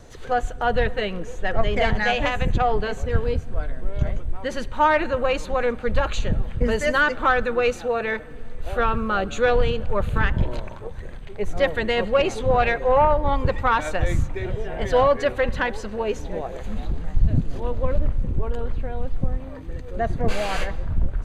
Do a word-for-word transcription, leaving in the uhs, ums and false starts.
plus other things that okay, they, they haven't told us. It's their wastewater, right? This is part of the wastewater in production, is but it's not part of the wastewater from uh, drilling or fracking. Oh, okay. It's different. They have wastewater all along the process. It's all different types of wastewater. What, what, are, the, what are those trailers for? That's for water.